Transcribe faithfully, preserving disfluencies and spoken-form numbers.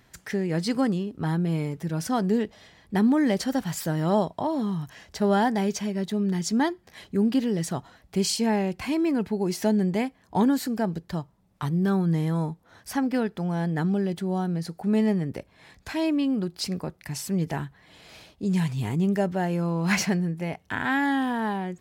그 여직원이 마음에 들어서 늘 남몰래 쳐다봤어요. 어, 저와 나이 차이가 좀 나지만 용기를 내서 대시할 타이밍을 보고 있었는데 어느 순간부터 안 나오네요. 삼 개월 동안 남몰래 좋아하면서 고민했는데 타이밍 놓친 것 같습니다. 인연이 아닌가 봐요 하셨는데 아